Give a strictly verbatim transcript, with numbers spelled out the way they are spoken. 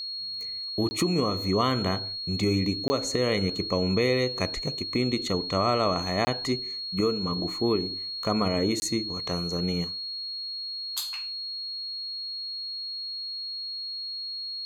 Uchumi wa viwanda ndio ilikuwa sera yenye kipaumbele katika kipindi cha utawala wa hayati John Magufuli kama rais wa Tanzania.